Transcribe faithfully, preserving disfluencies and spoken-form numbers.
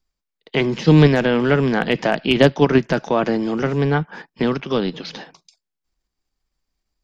Entzumenaren ulermena eta irakurritakoaren ulermena neurtuko dituzte.